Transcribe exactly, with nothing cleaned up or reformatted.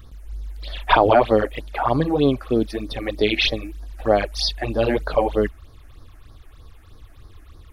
However, it commonly includes intimidation, threats, and other covert